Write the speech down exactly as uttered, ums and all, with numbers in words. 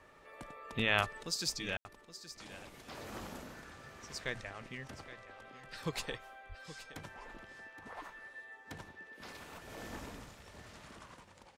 Yeah, let's just do that. Let's just do that. Is this guy down here? This guy down here? Okay. Okay.